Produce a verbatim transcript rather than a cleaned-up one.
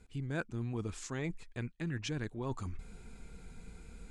He met them with a frank and energetic welcome.